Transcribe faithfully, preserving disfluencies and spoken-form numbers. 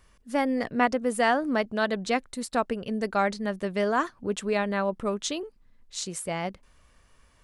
Then Mademoiselle might not object to stopping in the garden of the villa, which we are now approaching, she said.